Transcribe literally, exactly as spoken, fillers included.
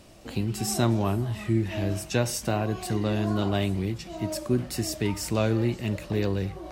Talking to someone who has just started to learn the language, it's good to speak slowly and clearly.